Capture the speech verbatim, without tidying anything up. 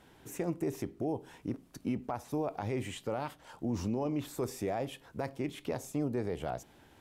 Se antecipou e, e passou a registrar os nomes sociais daqueles que assim o desejassem.